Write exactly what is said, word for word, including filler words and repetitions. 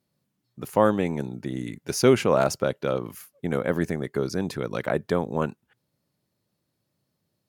the farming and the the social aspect of, you know, everything that goes into it. Like, I don't want